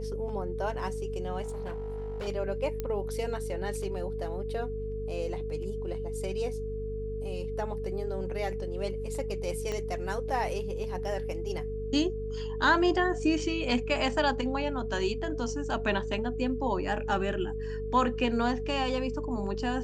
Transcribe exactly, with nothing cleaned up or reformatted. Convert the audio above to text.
es un montón, así que no, esas no. Pero lo que es producción nacional sí me gusta mucho, eh, las películas, las series, eh, estamos teniendo un re alto nivel. Esa que te decía de Eternauta es, es acá de Argentina. Sí, ah, mira, sí, sí, es que esa la tengo ahí anotadita, entonces apenas tenga tiempo voy a, a verla, porque no es que haya visto como muchas